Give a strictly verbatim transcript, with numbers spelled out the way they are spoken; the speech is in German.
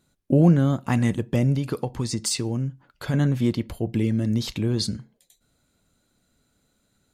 Ohne eine lebendige Opposition können wir die Probleme nicht lösen.